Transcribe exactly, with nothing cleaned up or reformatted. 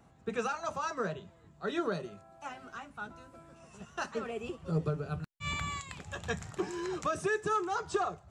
Because I don't know if I'm ready. Are you ready? I'm, I'm fine too. I'm ready. Oh, but, but I'm not. Masintam Namchuk!